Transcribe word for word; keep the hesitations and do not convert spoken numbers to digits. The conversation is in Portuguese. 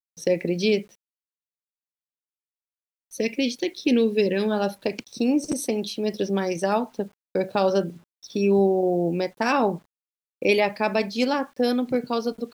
Você acredita? Você acredita que no verão ela fica quinze centímetros mais alta por causa que o metal, ele acaba dilatando por causa do